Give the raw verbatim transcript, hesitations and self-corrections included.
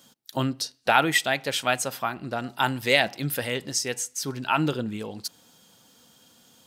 Und dadurch steigt der Schweizer Franken dann an Wert im Verhältnis jetzt zu den anderen Währungen.